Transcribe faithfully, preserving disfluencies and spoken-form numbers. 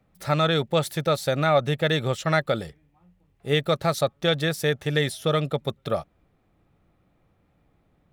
ସ୍ଥାନରେ ଉପସ୍ଥିତ ସେନା ଅଧିକାରୀ ଘୋଷଣା କଲେ, ଏ କଥା ସତ୍ୟ ଯେ ସେ ଥିଲେ ଈଶ୍ୱରଙ୍କ ପୁତ୍ର ।